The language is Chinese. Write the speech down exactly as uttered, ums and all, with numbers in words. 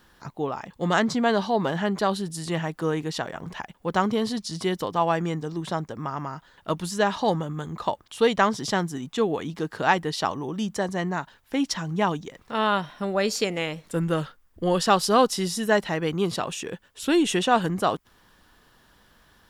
打过来。我们安亲班的后门和教室之间还隔了一个小阳台，我当天是直接走到外面的路上等妈妈，而不是在后门门口，所以当时巷子里就我一个可爱的小萝莉站在那，非常耀眼啊，很危险耶，真的。我小时候其实是在台北念小学，所以学校很早